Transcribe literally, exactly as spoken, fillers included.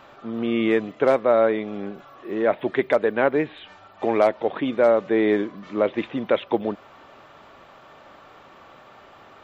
mi entrada en eh, Azuqueca de Henares, con la acogida de las distintas comunidades